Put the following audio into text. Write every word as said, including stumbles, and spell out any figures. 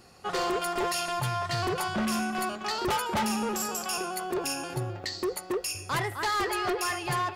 अरे सारी उम्र याद